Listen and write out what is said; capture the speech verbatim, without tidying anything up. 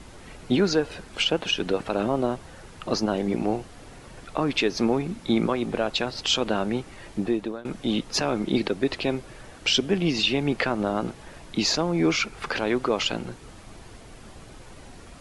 Józef, wszedłszy do Faraona, oznajmił mu: ojciec mój i moi bracia z trzodami, bydłem i całym ich dobytkiem przybyli z ziemi Kanaan i są już w kraju Goszen.